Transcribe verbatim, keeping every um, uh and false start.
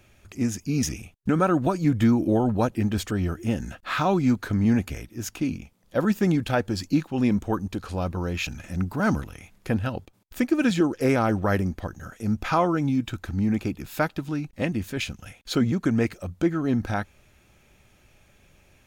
is easy. No matter what you do or what industry you're in, how you communicate is key. Everything you type is equally important to collaboration, and Grammarly can help. Think of it as your A I writing partner, empowering you to communicate effectively and efficiently so you can make a bigger impact